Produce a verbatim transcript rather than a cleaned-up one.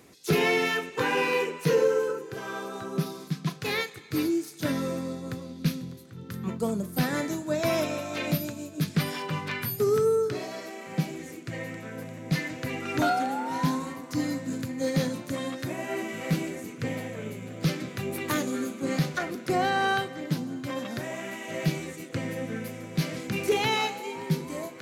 Can't wait to know. I got to be strong. I'm gonna find a way. Ooh, crazy day. Walking around doing nothing. Crazy day. I don't know where I'm going now. Crazy day. Day, day,